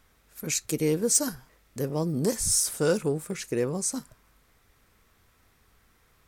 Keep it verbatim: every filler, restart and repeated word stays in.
Forskrevet seg, det var ness før hun forskrev seg.